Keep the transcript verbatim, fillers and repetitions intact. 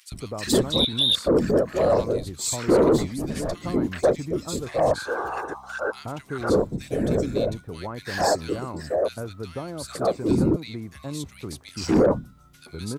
It's about ninety minutes. His colleagues can use that time to do other things. Afterwards, there is no need to wipe anything down, as the die-off system doesn't leave any streaks behind. The